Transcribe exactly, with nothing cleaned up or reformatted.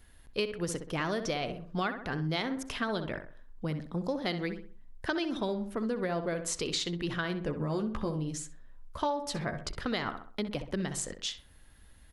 It was a gala day marked on Nan's calendar when Uncle Henry, coming home from the railroad station behind the roan ponies, called to her to come out and get the message.